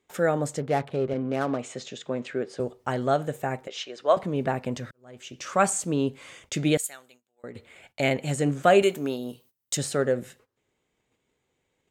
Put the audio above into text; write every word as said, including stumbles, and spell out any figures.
for almost a decade, and now my sister's going through it. So I love the fact that she has welcomed me back into her life. She trusts me to be a sounding board and has invited me to sort of